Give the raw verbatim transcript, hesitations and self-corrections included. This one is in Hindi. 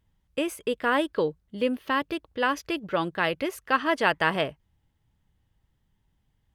इस इकाई को लिम्फैटिक प्लास्टिक ब्रोंकाइटिस कहा जाता है।